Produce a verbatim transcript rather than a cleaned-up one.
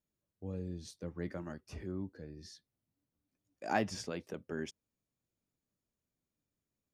was the ray gun Mark two 'cause I just like the burst